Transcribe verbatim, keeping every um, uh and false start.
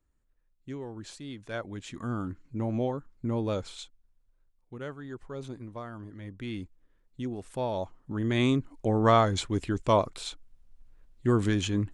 You will receive that which you earn, no more, no less. Whatever your present environment may be, you will fall, remain, or rise with your thoughts. Your vision,